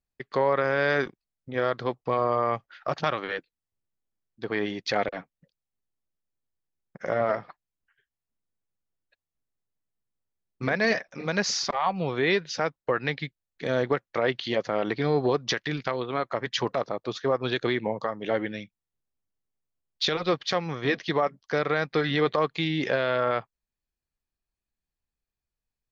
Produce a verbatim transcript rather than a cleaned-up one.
एक और है यार, हो अ, अथर्ववेद। देखो ये ये चार है। अ, मैंने मैंने सामवेद शायद पढ़ने की अ, एक बार ट्राई किया था, लेकिन वो बहुत जटिल था, उसमें काफी छोटा था, तो उसके बाद मुझे कभी मौका मिला भी नहीं। चलो, तो अच्छा हम वेद की बात कर रहे हैं, तो ये बताओ कि